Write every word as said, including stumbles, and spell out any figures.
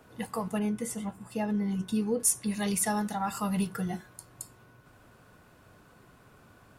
Los componentes se refugiaban en el kibutz y realizaban trabajo agrícola.